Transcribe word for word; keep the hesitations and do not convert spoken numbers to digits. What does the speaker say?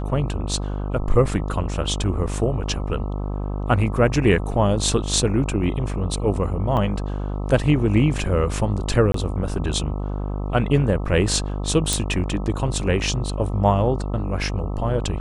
acquaintance, a perfect contrast to her former chaplain, and he gradually acquired such salutary influence over her mind that he relieved her from the terrors of Methodism, and in their place substituted the consolations of mild and rational piety.